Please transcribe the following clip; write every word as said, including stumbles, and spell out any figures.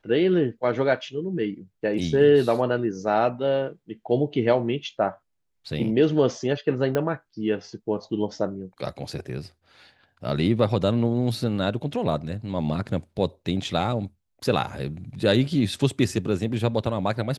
trailer com a jogatina no meio. E aí você dá Isso. uma analisada de como que realmente tá. E Sim. mesmo assim, acho que eles ainda maquiam se for antes do lançamento. Ah, com certeza. Ali vai rodar num, num cenário controlado, né? Numa máquina potente lá, um- sei lá. é- de Aí que se fosse P C, por exemplo, eles já botaram uma máquina mais